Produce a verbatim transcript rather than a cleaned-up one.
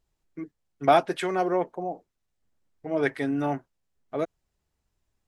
Va, te echo una, bro, como, como de que no. A ver.